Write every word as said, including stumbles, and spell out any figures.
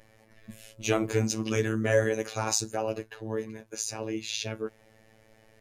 Junkins would later marry the class valedictorian Sally Shever.